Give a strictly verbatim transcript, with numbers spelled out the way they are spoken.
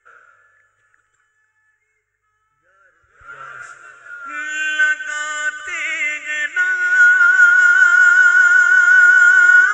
लगाते हैं नाम